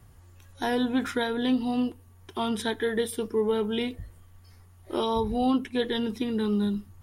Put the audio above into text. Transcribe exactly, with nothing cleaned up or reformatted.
I will be travelling home on Saturday, so probably uh, won't get anything done then.